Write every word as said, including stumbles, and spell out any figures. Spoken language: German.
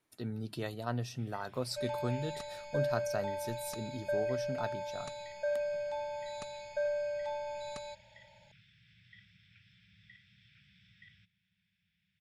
im nigerianischen Lagos gegründet und hat seinen Sitz im ivorischen Abidjan.